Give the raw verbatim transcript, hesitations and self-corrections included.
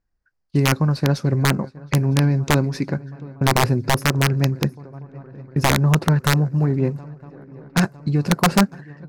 Llegué a conocer a su hermano en un evento de música. Me lo presentó formalmente. Y sabes, nosotros estábamos muy bien. Ah, y otra cosa